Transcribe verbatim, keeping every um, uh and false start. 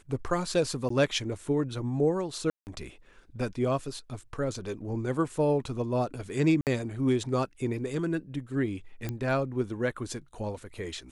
The process of election affords a moral certainty that the office of president will never fall to the lot of any man who is not in an eminent degree endowed with the requisite qualifications.